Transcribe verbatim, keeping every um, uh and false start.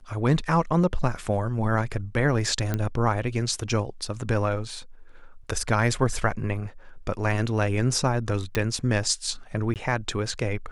I went out on the platform where I could barely stand upright against the jolts of the billows. The skies were threatening, but land lay inside those dense mists, and we had to escape.